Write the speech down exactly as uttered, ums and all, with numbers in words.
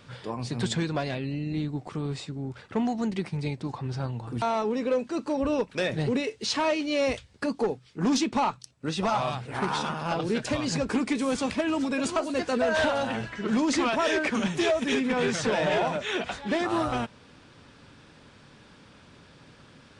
또, 항상... 또 저희도 많이 알리고 그러시고 그런 부분들이 굉장히 또 감사한 것 같아요. 아, 우리 그럼 끝곡으로 네. 네. 우리 샤이니의 끝곡 루시파. 루시파. 아, 야, 우리 태민 씨가 그렇게 좋아해서 헬로 무대를 사고 냈다면 루시파를 띄워드리면서 네 분.